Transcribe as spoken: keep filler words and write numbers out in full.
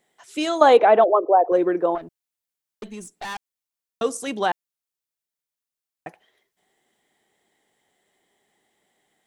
feel like I don't want black labor to go in. Like these mostly black